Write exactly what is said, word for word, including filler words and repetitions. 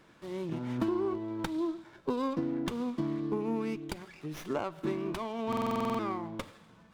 Ooh, ooh, ooh, ooh, we got this love thing going on.